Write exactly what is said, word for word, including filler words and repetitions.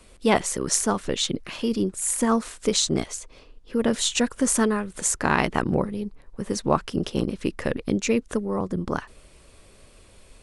Yes, it was selfish and hating selfishness. He would have struck the sun out of the sky that morning with his walking cane if he could, and draped the world in black.